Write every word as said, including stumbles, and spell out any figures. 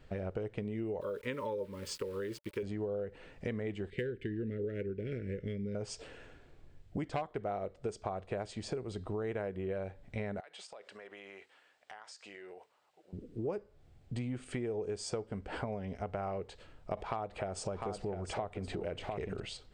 epic, and you are in all of my stories because you are a major character. You're my ride or die on this. We talked about this podcast. You said it was a great idea, and I'd just like to maybe ask you, what do you feel is so compelling about a podcast like podcast this where we're talking to educators?